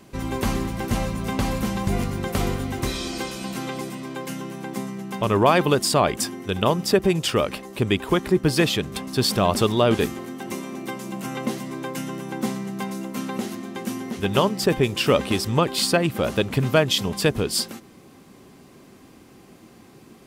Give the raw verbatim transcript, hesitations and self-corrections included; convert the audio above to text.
On arrival at site, the non-tipping truck can be quickly positioned to start unloading. The non-tipping truck is much safer than conventional tippers.